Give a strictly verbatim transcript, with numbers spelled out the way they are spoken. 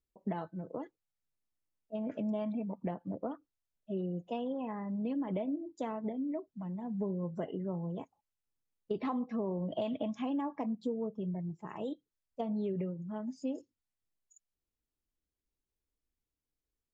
một đợt nữa. Em em nêm thêm một đợt nữa thì cái à, nếu mà đến cho đến lúc mà nó vừa vị rồi á, thì thông thường em em thấy nấu canh chua thì mình phải cho nhiều đường hơn xíu.